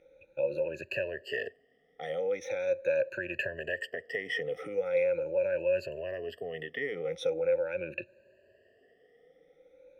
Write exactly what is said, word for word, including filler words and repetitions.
I was always a killer kid. I always had that predetermined expectation of who I am and what I was and what I was going to do, and so whenever I moved to